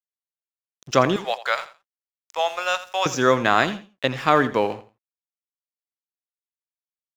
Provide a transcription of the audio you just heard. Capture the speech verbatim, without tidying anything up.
Johnnie Walker, Formula four zero nine, and Haribo.